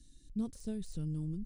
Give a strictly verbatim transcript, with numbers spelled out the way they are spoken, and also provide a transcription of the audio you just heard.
Not so, Sir Norman.